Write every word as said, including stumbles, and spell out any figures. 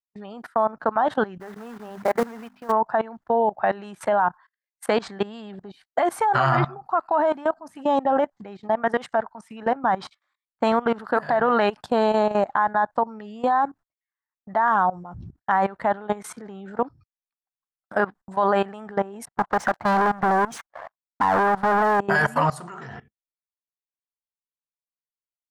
vinte foi o ano que eu mais li, dois mil e vinte. Aí dois mil e vinte e um eu caí um pouco, aí li, sei lá, seis livros. Esse ano, ah. mesmo com a correria, eu consegui ainda ler três, né? Mas eu espero conseguir ler mais. Tem um livro que eu quero ler que é Anatomia da Alma. Aí eu quero ler esse livro. Eu vou ler ele em inglês, porque eu só tenho ele em inglês. Aí eu vou ler ele. Vai falar sobre o quê?